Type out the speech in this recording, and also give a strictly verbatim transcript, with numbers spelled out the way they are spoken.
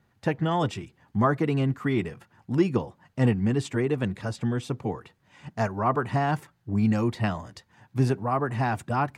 technology, marketing and creative, legal, and administrative and customer support. At Robert Half, we know talent. Visit robert half dot